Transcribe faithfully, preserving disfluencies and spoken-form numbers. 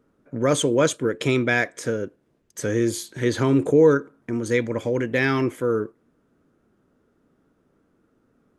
Russell Westbrook came back to to his his home court and was able to hold it down for